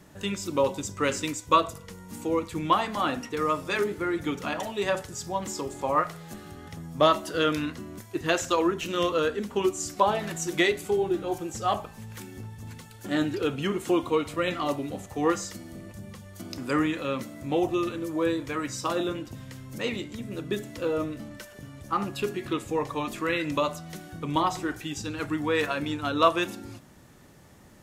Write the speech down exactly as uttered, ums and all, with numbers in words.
things about these pressings, but for to my mind they are very very good. I only have this one so far, but um, it has the original uh, Impulse spine, it's a gatefold, it opens up, and a beautiful Coltrane album, of course. Very uh, modal in a way, very silent, maybe even a bit um, untypical for Coltrane, but a masterpiece in every way. I mean, I love it.